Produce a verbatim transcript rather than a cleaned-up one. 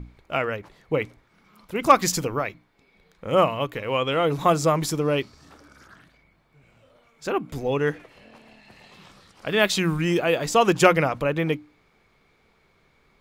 All right. Wait. Three o'clock is to the right. Oh, okay. Well, there are a lot of zombies to the right. Is that a bloater? I didn't actually read. I, I saw the Juggernaut, but I didn't